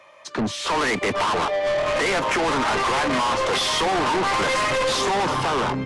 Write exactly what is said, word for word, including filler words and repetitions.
Consolidate their power. They have chosen a grandmaster so ruthless, so thorough,